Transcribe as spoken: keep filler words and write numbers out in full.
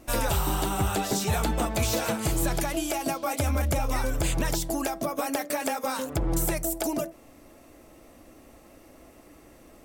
Shirampapusha sakali ya labali ya madaba nachikula paba na kalaba sex kuno